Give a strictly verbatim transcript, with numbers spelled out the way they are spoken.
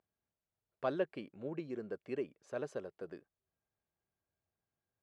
பல்லக்கை மூடியிருந்த திரை சலசலத்தது.